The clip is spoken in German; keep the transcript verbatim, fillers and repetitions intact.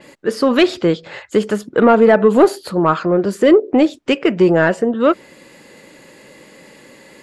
ist so wichtig, sich das immer wieder bewusst zu machen. Und es sind nicht dicke Dinger, es sind wirklich